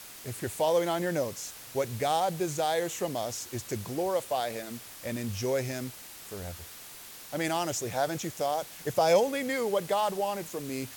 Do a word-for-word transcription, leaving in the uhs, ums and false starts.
if you're following on your notes, what God desires from us is to glorify him and enjoy him forever. I mean, honestly, haven't you thought? If I only knew what God wanted from me,